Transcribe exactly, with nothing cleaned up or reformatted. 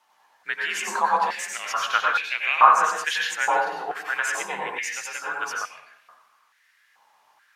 Mit diesen Kompetenzen ausgestattet erwarb er sich zwischenzeitlich den Ruf eines Innenministers der Bundesbank.